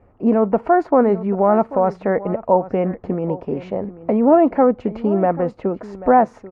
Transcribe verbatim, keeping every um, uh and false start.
You know, the first one is you want to foster an open communication, and you want to encourage your team members to express